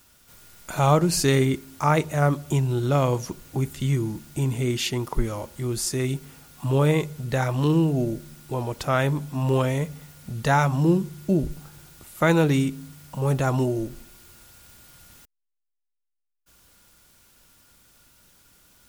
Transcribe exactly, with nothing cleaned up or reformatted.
How to say I am in love with you in Haitian Creole. You will say moi d'amour. One more time, moi d'amour. Finally, moi d'amour.